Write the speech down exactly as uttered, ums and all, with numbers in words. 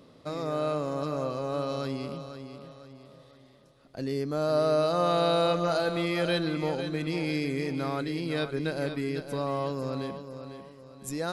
الإمام أمير المؤمنين علي بن أبي طالب.